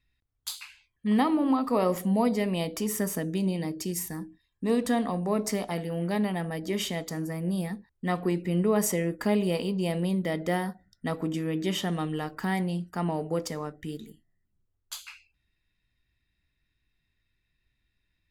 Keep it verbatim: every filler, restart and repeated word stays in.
Mnamo mwaka wa elfu moja mia tisa sabini na tisa, Milton Obote aliungana na majeshi ya Tanzania na kuipindua serikali ya Idi Amin Dada na kujirejesha mamlakani kama Obote wa pili.